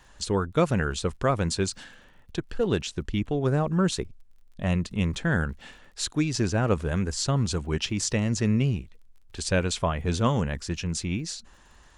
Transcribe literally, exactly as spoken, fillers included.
or governors of provinces to pillage the people without mercy, and in turn squeezes out of them the sums of which he stands in need to satisfy his own exigencies